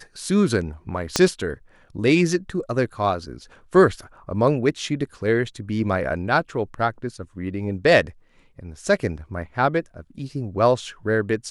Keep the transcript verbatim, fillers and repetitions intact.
next, Susan, my sister, lays it to other causes, first, among which she declares to be my unnatural practice of reading in bed, and the second, my habit of eating Welsh rarebits